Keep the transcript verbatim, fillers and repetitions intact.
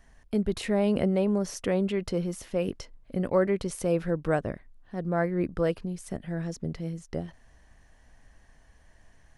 In betraying a nameless stranger to his fate in order to save her brother, had Marguerite Blakeney sent her husband to his death.